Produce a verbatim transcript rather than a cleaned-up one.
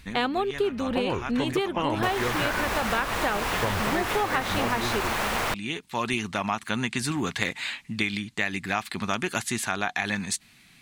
এমনকি দূরে নিজের গুহায় শুয়ে থাকা বাঘটাও মুখো হাসি হাসি लिए फौरी इक़दामात करने की जरूरत है। डेली टेलीग्राफ के मुताबिक अस्सी साला एलन